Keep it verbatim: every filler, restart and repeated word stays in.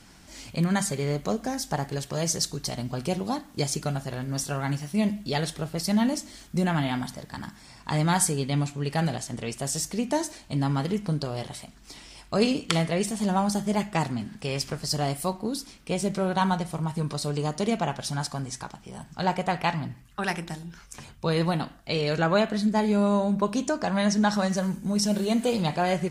en una serie de podcasts para que los podáis escuchar en cualquier lugar y así conocer a nuestra organización y a los profesionales de una manera más cercana. Además, seguiremos publicando las entrevistas escritas en down madrid punto org. Hoy la entrevista se la vamos a hacer a Carmen, que es profesora de Focus, que es el programa de formación posobligatoria para personas con discapacidad. Hola, ¿qué tal, Carmen? Hola, ¿qué tal? Pues bueno, eh, os la voy a presentar yo un poquito. Carmen es una joven son- muy sonriente y me acaba de decir